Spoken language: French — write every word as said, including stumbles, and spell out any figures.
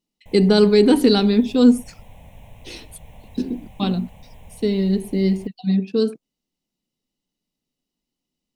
Et Dalbeda, c'est la même chose. Voilà. C'est, c'est, c'est la même chose.